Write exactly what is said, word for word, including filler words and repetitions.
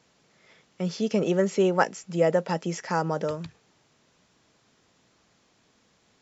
and he can even say what's the other party's car model